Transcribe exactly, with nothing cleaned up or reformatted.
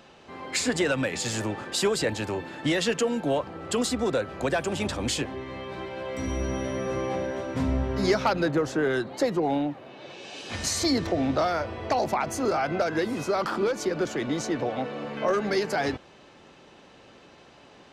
世界的美食之都、休闲之都，也是中国中西部的国家中心城市。遗憾的就是这种系统的道法自然的人与自然和谐的水利系统，而没在